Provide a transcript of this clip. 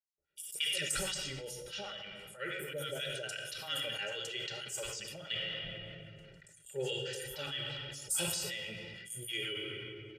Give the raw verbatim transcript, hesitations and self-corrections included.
it just costs you more time, right? We're going back to that time analogy, time costing money. Well, time costing you